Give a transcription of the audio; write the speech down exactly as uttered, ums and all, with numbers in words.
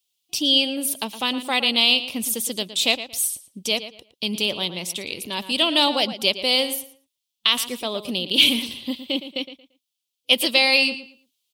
teens, a fun Friday night consisted of chips, dip, and Dateline mysteries. Now, if you don't know what dip is, ask your fellow Canadian. It's a very